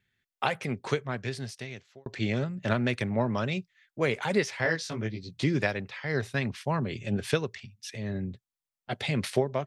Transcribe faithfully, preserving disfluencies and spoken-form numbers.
I can quit my business day at four P M and I'm making more money. Wait, I just hired somebody to do that entire thing for me in the Philippines, and I pay him four bucks